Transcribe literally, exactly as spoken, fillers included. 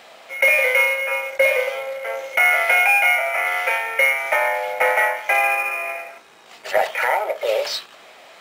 What kind of fish?